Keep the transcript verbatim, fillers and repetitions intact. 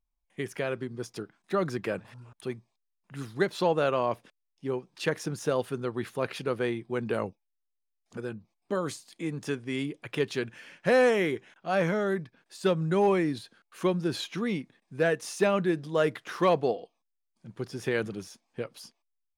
He's got to be Mister Drugs again. So he rips all that off, you know, checks himself in the reflection of a window, and then bursts into the kitchen. Hey, I heard some noise from the street that sounded like trouble, and puts his hands on his hips.